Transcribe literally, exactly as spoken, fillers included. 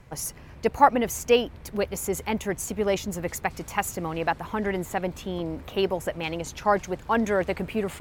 Department of State witnesses entered stipulations of expected testimony about the one hundred seventeen cables that Manning is charged with under the Computer